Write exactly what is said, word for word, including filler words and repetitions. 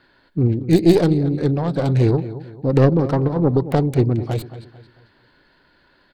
Ừ, ý ý anh em nói thì anh hiểu. Mà để mà con nói về bức tranh thì mình phải